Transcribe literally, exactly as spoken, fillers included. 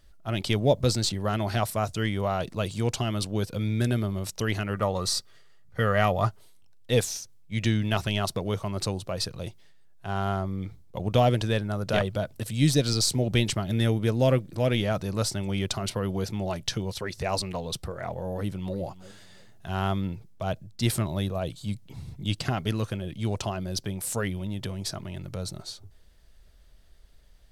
I don't care what business you run or how far through you are, like your time is worth a minimum of three hundred dollars per hour if you do nothing else but work on the tools, basically. Um, but we'll dive into that another day. Yep. But if you use that as a small benchmark, and there will be a lot of a lot of you out there listening where your time's probably worth more like two or three thousand dollars per hour, or even more. Um, but definitely, like you, you can't be looking at your time as being free when you're doing something in the business.